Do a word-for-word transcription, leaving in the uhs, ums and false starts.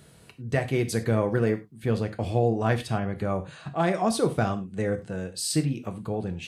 decades ago, really feels like a whole lifetime ago. I also found there the City of Golden